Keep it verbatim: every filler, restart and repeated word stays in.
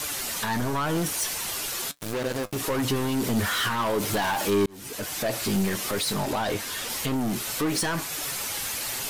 analyze what other people are doing and how that is affecting your personal life. And for example,